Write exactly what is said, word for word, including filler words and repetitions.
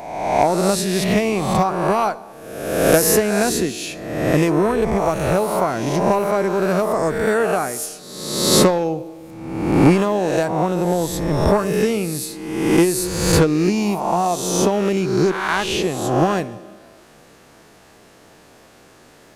all the messages came, taught and brought that same message. And they warned the people about the hellfire. Did you qualify to go to the hellfire or paradise? So we know that one of the most important things is to leave off so many good actions. One,